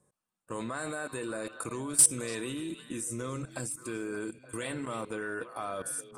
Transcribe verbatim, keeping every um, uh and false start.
Romana de la Cruz Neri is known as the grandmother of